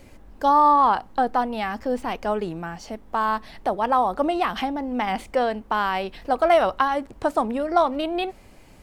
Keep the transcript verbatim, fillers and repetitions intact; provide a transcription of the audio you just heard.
ก็เออตอนเนี้ยคือสายเกาหลีมาใช่ปะแต่ว่าเราอ่ะก็ไม่อยากให้มันแมสเกินไปเราก็เลยแบบอ่ะผสมยุโรปนิดๆ